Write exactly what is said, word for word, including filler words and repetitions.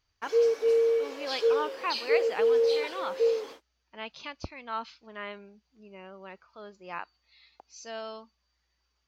It will be like, oh crap, where is it? I want to turn it off. And I can't turn it off when I'm, you know, when I close the app. So